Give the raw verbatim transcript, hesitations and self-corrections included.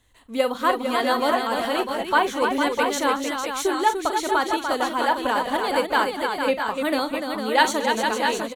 व्यवहार ज्ञानावर आधारित उपाय शोधण्यापेक्षा क्षुल्लक पक्षपाती कलहाला प्राधान्य देतात हे पाहणं निराशाजनक आहे.